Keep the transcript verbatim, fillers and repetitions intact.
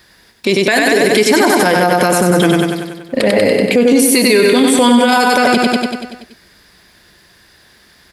Ben de geçen haftaydı hatta sanırım. Ee, kötü hissediyordun. Sonra hatta